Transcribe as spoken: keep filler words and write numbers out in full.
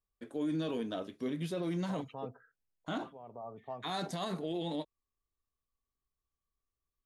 oyunlar oynardık. Böyle güzel oyunlar Aa, var. tank. Ha? Tank vardı abi tank. Ha tank o, o-